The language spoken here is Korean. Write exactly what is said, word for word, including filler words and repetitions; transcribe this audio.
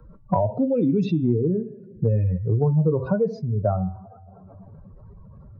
어, 꿈을 이루시길 네, 응원하도록 하겠습니다.